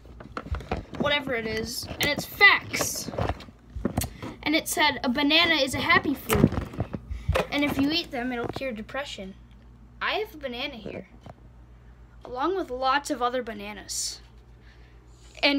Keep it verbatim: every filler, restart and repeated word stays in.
whatever it is, and it's facts. And it said a banana is a happy fruit, and if you eat them, it'll cure depression. I have a banana here, along with lots of other bananas.